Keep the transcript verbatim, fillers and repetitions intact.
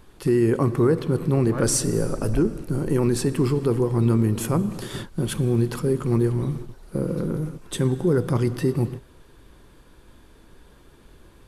T'es un poète, maintenant on est passé à, à deux, hein, et on essaye toujours d'avoir un homme et une femme, parce qu'on est très, comment dire, euh, tient beaucoup à la parité. Donc,